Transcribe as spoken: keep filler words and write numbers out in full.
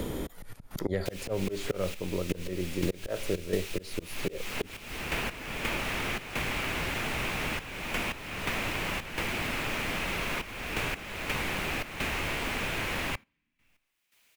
Я хотел бы еще раз поблагодарить делегации за их присутствие.